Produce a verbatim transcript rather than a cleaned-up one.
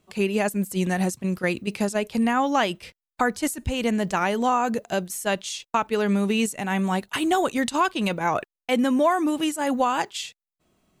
Katie hasn't seen that has been great because I can now like participate in the dialogue of such popular movies. And I'm like, I know what you're talking about. And the more movies I watch,